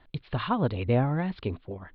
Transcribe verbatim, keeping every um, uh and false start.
It's the holiday they are asking for.